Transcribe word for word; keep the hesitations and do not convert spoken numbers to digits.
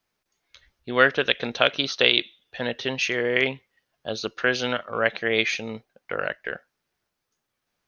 He worked at the Kentucky State Penitentiary as the Prison Recreation Director.